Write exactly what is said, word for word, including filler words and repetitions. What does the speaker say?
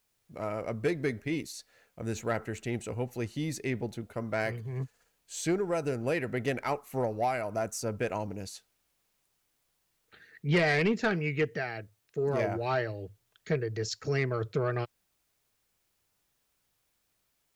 uh, a big, big piece of this Raptors team. So hopefully he's able to come back mm-hmm. sooner rather than later. But again, out for a while, that's a bit ominous. Yeah, anytime you get that for yeah. a while kind of disclaimer thrown on